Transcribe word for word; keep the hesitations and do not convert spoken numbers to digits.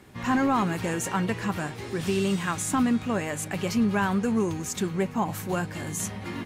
Panorama goes undercover, revealing how some employers are getting round the rules to rip off workers.